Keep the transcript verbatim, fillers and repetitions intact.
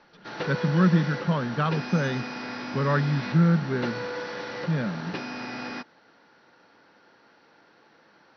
That's worthy of your calling. God will say, but are you good with him?